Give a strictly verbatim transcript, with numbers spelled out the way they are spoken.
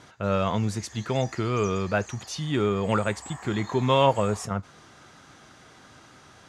heu, en nous expliquant que, heu, bah, tout petit, heu, on leur explique que les Comores, heu, c'est un